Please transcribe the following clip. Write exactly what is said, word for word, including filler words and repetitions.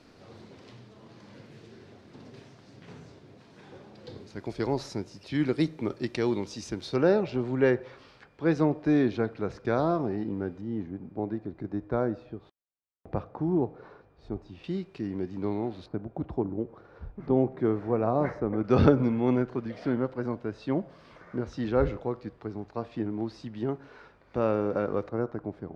Sa conférence s'intitule « Rythme et chaos dans le système solaire ». Je voulais présenter Jacques Lascar et il m'a dit, je vais demander quelques détails sur son parcours scientifique et il m'a dit non, non, ce serait beaucoup trop long. Donc euh, voilà, ça me donne mon introduction et ma présentation. Merci Jacques, je crois que tu te présenteras finalement aussi bien à, à, à travers ta conférence.